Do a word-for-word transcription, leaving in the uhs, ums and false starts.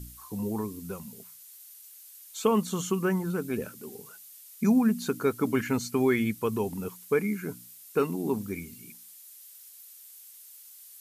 хмурых домов. Солнце сюда не заглядывало, и улица, как и большинство ей подобных в Париже, тонула в грязи.